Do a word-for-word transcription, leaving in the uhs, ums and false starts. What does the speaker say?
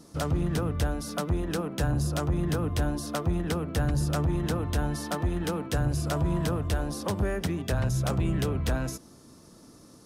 I will low dance, I will low dance, I will low dance, I will low dance, I will low dance, I will low dance, I will low dance, oh baby dance, I will low dance.